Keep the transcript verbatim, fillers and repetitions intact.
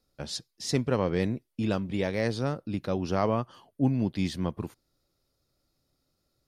sempre bevent i l'embriaguesa li causava un mutisme profund.